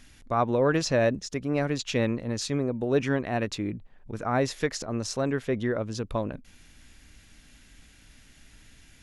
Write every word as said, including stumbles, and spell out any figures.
Bob lowered his head, sticking out his chin and assuming a belligerent attitude, with eyes fixed on the slender figure of his opponent.